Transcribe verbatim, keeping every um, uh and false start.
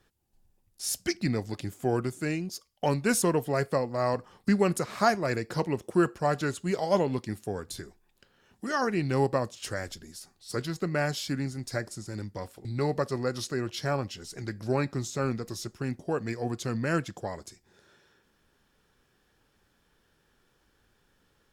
Speaking of looking forward to things, on this episode of Life Out Loud, we wanted to highlight a couple of queer projects we all are looking forward to. We already know about tragedies, such as the mass shootings in Texas and in Buffalo. We know about the legislative challenges and the growing concern that the Supreme Court may overturn marriage equality.